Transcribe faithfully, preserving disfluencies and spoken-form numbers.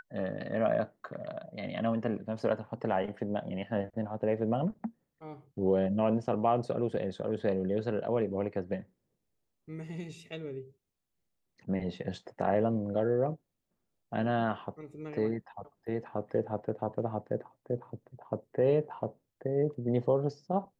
ايه رايك يعني انا وانت في نفس الوقت نحط لعيب في دماغنا، يعني احنا الاثنين نحط لعيب في دماغنا اه ونقعد نسال بعض سؤال وسؤال سؤال وسؤال، واللي يوصل الاول يبقى هو اللي كسبان. ماشي، حلوة دي. ماشي قشطة، تعالى نجرب. انا انا في دماغي واحد. حطيت حطيت حطيت حطيت حطيت حطيت حطيت حطيت حطيت حطيت اديني فرصة.